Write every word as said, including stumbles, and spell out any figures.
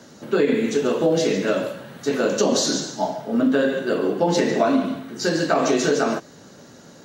对于这个风险的这个重视哦，我们的风险管理，甚至到决策上。